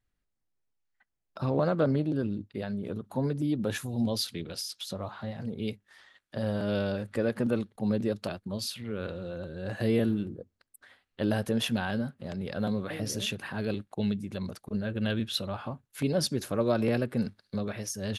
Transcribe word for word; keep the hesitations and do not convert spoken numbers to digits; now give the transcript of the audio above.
هو انا بميل لل يعني الكوميدي بشوفه مصري بس بصراحة يعني ايه. آه كده كده الكوميديا بتاعت مصر آه هي ال- اللي هتمشي معانا. يعني انا ما ايوه. بحسش الحاجة الكوميدي لما تكون اجنبي بصراحة. في ناس بيتفرجوا عليها لكن ما بحسهاش